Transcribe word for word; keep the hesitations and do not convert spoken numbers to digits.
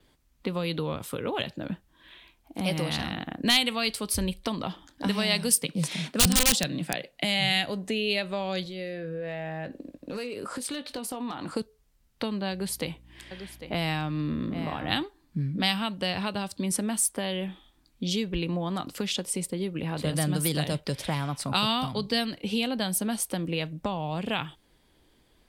Det var ju då förra året nu. Ett år sedan? Eh, nej, det var ju tjugonitton då. Det ah, var i augusti. Det. det var ett halvår sedan ungefär. Eh, och det var ju, eh, det var ju slutet av sommaren. sjuttonde augusti, augusti. Eh, var det. Mm. Men jag hade, hade haft min semester juli månad. Första till sista juli hade så jag semester. Så den då vilat upp det och tränat som sjutton? Ja, och den, hela den semestern blev bara